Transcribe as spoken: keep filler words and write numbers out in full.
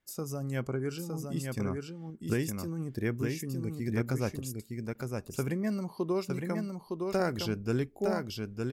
За неопровержимым за истину, за истину, не требующую никаких доказательств. Никаких доказательств. Современным художникам, Современным художникам также далеко, также далеко